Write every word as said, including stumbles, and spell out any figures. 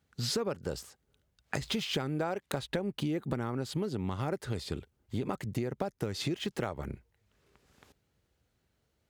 زبردست! اسہ چھ شاندار کسٹم کیک بناونس منٛز مہارت حٲصل یم اکھ دیرپا تاثیر چھ تراوان۔